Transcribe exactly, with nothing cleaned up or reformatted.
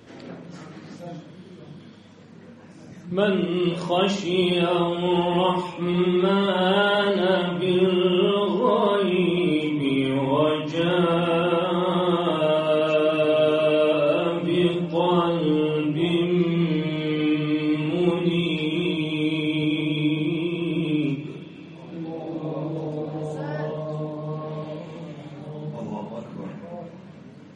من خشي الرحمن بالغيب وجاء بقلب منيب. الله أكبر.